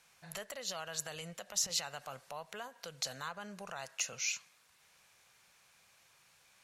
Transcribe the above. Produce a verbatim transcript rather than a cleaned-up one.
Al cap de tres hores de lenta passejada pel poble, tots anaven borratxos.